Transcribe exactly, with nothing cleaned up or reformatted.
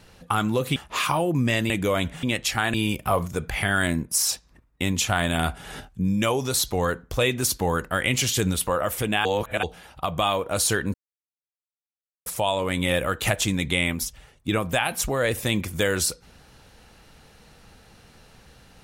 I'm looking how many going at China of the parents in China know the sport, played the sport, are interested in the sport, are fanatical about a certain following it or catching the games. You know, that's where I think there's